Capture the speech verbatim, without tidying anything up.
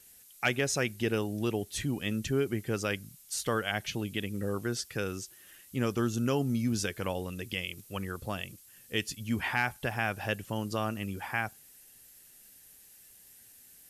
I guess I get a little too into it because I start actually getting nervous because, you know, there's no music at all in the game when you're playing. It's you have to have headphones on and you have